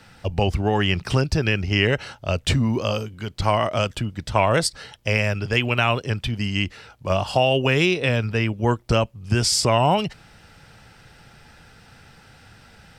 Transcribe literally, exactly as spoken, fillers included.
Uh, both Rory and Clinton in here, uh, two uh, guitar, uh, two guitarists, and they went out into the uh, hallway and they worked up this song.